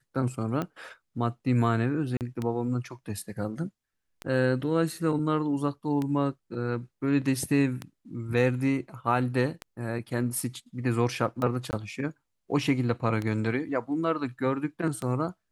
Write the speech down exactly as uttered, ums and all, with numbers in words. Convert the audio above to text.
sonra maddi manevi özellikle babamdan çok destek aldım. Ee, Dolayısıyla onlarla uzakta olmak, e, böyle desteği verdiği halde e, kendisi ç- bir de zor şartlarda çalışıyor. O şekilde para gönderiyor. Ya bunları da gördükten sonra